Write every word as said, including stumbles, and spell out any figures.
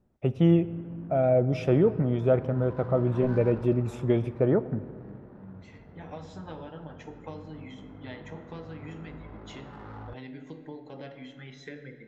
Peki e, bu şey yok mu? Yüzerken böyle takabileceğin dereceli su gözlükleri yok mu? Ya aslında var ama çok fazla yüz yani çok fazla yüzmediğim için hani bir futbol kadar yüzmeyi sevmediğim